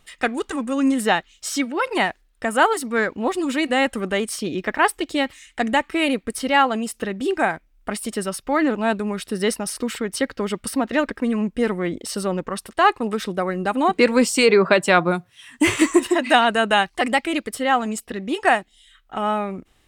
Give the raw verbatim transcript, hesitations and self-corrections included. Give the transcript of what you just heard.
как будто бы было нельзя. Сегодня, казалось бы, можно уже и до этого дойти. И как раз-таки, когда Кэрри потеряла мистера Бига, простите за спойлер, но я думаю, что здесь нас слушают те, кто уже посмотрел как минимум первый сезон и просто так. Он вышел довольно давно. Первую серию хотя бы. Да-да-да. Когда Кэрри потеряла мистера Бига,